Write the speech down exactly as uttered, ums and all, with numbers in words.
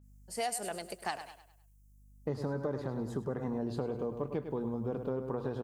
sea solamente carne. Eso me pareció a mí súper genial y sobre todo porque pudimos ver todo el proceso